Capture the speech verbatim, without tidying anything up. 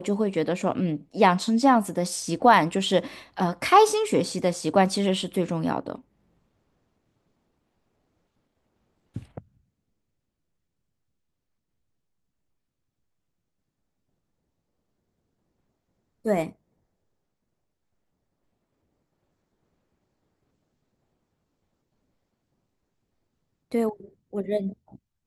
就会觉得说，嗯，养成这样子的习惯，就是呃，开心学习的习惯，其实是最重要的。对，对，我我认。